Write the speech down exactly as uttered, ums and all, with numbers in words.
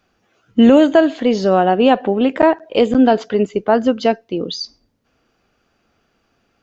L'ús del frisó a la via pública és un dels principals objectius.